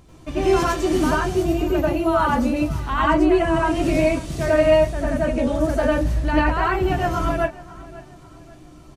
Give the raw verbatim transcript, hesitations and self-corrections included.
लेकिन आज जिस बात की नीति बनी वो आज भी आज भी हंगामे की रेट चढ़े संसद के दोनों सदन लगातार ही अगर वहां पर